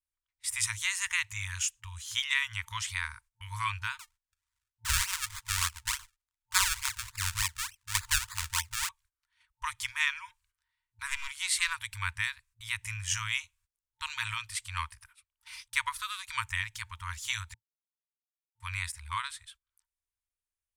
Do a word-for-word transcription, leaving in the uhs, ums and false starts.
Στις αρχές δεκαετίας του χίλια εννιακόσια ογδόντα προκειμένου να δημιουργήσει ένα ντοκιματέρ για την ζωή των μελών της κοινότητας. Και από αυτό το ντοκιματέρ και από το αρχείο της Συμφωνίας Τηλεόρασης